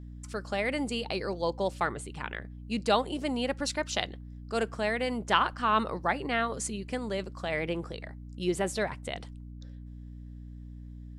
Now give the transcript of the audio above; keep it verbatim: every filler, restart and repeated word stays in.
for Claritin D at your local pharmacy counter. You don't even need a prescription. Go to Claritin dot com right now so you can live Claritin Clear. Use as directed.